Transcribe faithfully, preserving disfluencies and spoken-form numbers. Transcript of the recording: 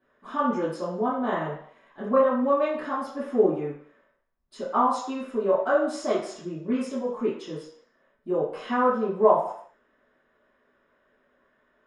hundreds on one man. And when a woman comes before you to ask you for your own sakes to be reasonable creatures, your cowardly wrath